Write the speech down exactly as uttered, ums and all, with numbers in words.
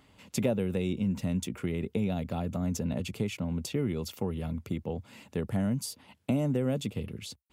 Together, they intend to create A I guidelines and educational materials for young people, their parents, and their educators.